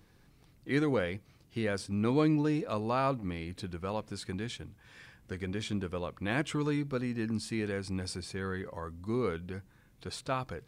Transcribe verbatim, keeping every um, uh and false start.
Either way, he has knowingly allowed me to develop this condition. The condition developed naturally, but he didn't see it as necessary or good to stop it.